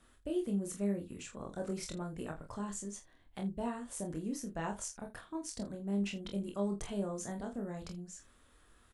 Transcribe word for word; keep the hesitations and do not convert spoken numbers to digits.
Bathing was very usual, at least among the upper classes, and baths and the use of baths are constantly mentioned in the old tales and other writings.